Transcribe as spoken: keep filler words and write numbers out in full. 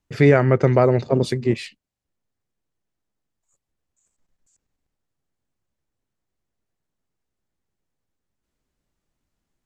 في عامة بعد ما تخلص الجيش.